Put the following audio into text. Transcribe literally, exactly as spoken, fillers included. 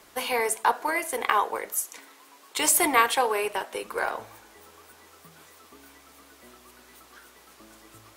the hairs upwards and outwards, just the natural way that they grow.